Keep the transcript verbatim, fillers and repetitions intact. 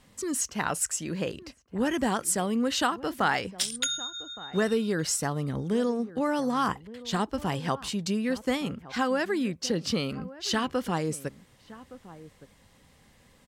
business tasks you hate? What about selling with Shopify? Whether you're selling a little or a lot, Shopify helps you do your thing, however you cha-ching. Shopify is the